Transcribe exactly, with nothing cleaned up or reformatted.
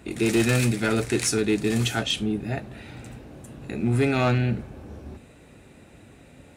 They didn't develop it, so they didn't charge me that. And moving on,